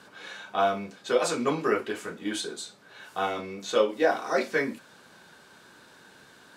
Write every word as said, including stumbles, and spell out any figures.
Um, so it has a number of different uses. Um, so yeah, I think